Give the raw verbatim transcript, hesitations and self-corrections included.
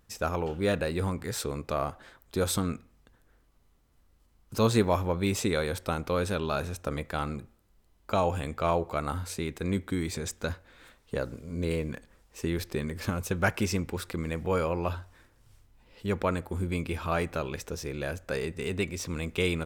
sitä haluaa viedä johonkin suuntaan, mutta jos on tosi vahva visio jostain toisenlaisesta, mikä on kauhean kaukana siitä nykyisestä, ja niin se justiin, niin kuin sanoit, se väkisin puskeminen voi olla jopa niin kuin hyvinkin haitallista sille, että etenkin semmoinen keino